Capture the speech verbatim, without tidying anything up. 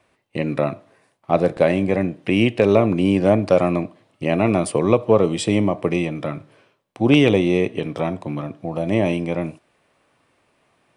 என்றான். அதற்கு ஐங்கரன், ட்ரீட் எல்லாம் நீ தான் தரணும், என நான் சொல்ல போகிற விஷயம் அப்படி என்றான். புரியலையே என்றான் குமரன். உடனே ஐங்கரன்,